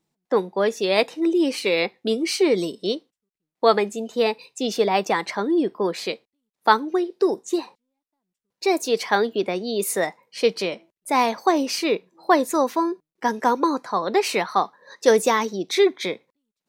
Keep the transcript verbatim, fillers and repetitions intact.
懂国学听历史明事理。我们今天继续来讲成语故事防微杜渐。这句成语的意思是指在坏事坏作风刚刚冒头的时候就加以制止，